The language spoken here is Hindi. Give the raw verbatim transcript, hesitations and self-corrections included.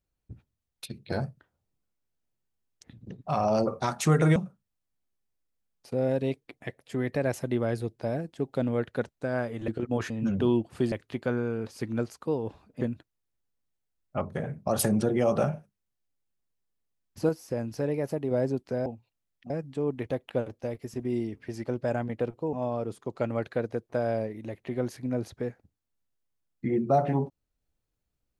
ठीक है। एक्चुएटर क्या? सर एक एक्चुएटर ऐसा डिवाइस होता है जो कन्वर्ट करता है इलेक्ट्रिकल मोशन हम्म। इनटू इलेक्ट्रिकल सिग्नल्स को इन। ओके। और सेंसर क्या होता है? सर सेंसर एक ऐसा डिवाइस होता है है जो डिटेक्ट करता है किसी भी फिजिकल पैरामीटर को और उसको कन्वर्ट कर देता है इलेक्ट्रिकल सिग्नल्स पे। Feedback loop?